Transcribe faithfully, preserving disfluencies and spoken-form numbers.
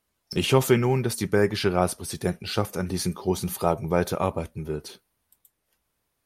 Ich hoffe nun, dass die belgische Ratspräsidentschaft an diesen großen Fragen weiter arbeiten wird.